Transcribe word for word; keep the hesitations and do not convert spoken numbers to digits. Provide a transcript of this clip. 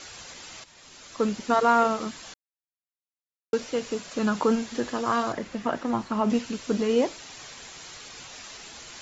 كنت طالعة بصي يا ستي، انا كنت طالعة اتفقت مع صحابي في الكلية